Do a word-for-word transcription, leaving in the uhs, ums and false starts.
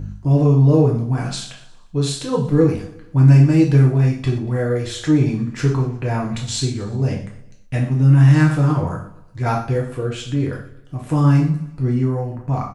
although low in the west, was still brilliant when they made their way to where a stream trickled down to Cedar Lake, and within a half hour got their first deer, a fine three-year-old buck.